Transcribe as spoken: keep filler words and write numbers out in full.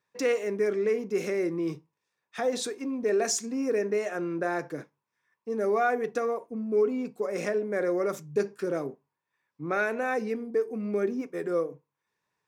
te e nder leydi heeni hayso inde lasliire nde andaaka ina waawi tawa ummorii ko e helmere wolof dëkkiraw maana yimɓe ummoriiɓe ɗo